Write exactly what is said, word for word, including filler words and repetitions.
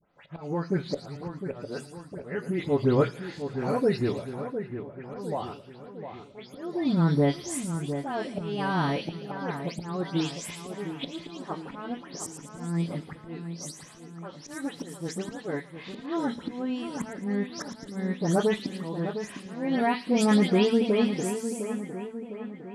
How work is done. Work does it. Where people do it. How do they do it? How do they do it? A lot. We're building on this about A I and other technologies. How products are designed and produced, how services are delivered, how employees, partners, customers, and other stakeholders are interacting on a daily basis.